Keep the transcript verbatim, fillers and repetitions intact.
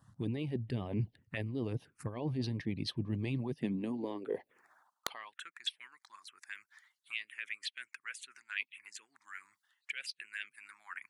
When they had done, and Lilith, for all his entreaties, would remain with him no longer, Carl took his former clothes with him, and, having spent the rest of the night in his old room, dressed in them in the morning.